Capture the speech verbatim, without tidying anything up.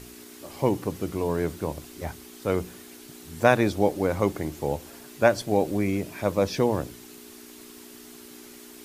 the hope of the glory of God. Yeah. So that is what we're hoping for. That's what we have assurance.